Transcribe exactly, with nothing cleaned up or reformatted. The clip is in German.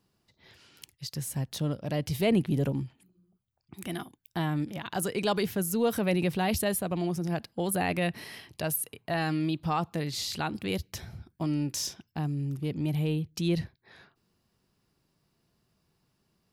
ist das halt schon relativ wenig wiederum. Genau. Ähm, ja, also ich glaube, ich versuche weniger Fleisch zu essen, aber man muss halt auch sagen, dass ähm, mein Vater ist Landwirt und ähm, wir, wir haben Tiere.